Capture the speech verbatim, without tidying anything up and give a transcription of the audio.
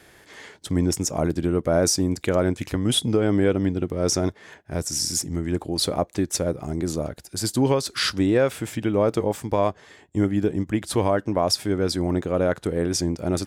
Zumindest alle, die da dabei sind. Gerade Entwickler müssen da ja mehr oder minder dabei sein. Heißt, es ist immer wieder große Update-Zeit angesagt. Es ist durchaus schwer für viele Leute offenbar, immer wieder im Blick zu halten, was für Versionen gerade aktuell sind. Einerseits